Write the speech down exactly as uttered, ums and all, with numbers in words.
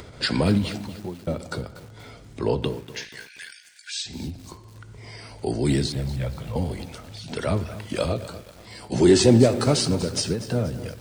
z malých vojáka, plodov čierneho syníku. Ovo je zemlja gnojna, zdrava, jaka. Ovo je zemlja kasnoga cvetanja,